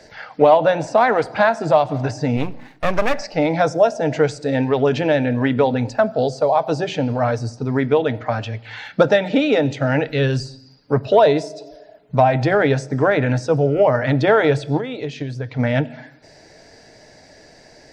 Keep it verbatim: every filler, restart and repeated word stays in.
Well, then Cyrus passes off of the scene, and the next king has less interest in religion and in rebuilding temples, so opposition rises to the rebuilding project. But then he, in turn, is replaced by Darius the Great in a civil war, and Darius reissues the command